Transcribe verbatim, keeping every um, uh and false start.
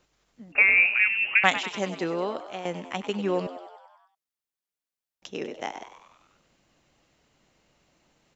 much you can do, and I think you will be okay with that.